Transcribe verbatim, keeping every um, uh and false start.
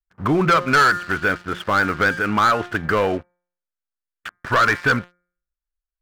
Gooned Up Nerds presents this fine event in Miles to Go, Friday,